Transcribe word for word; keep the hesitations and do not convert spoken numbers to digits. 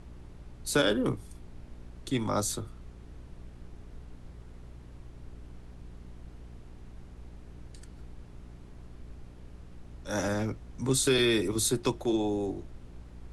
Sério? Que massa. É, você, você tocou.